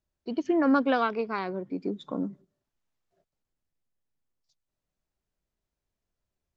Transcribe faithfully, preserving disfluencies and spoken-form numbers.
थी, फिर नमक लगा के खाया करती थी उसको मैं।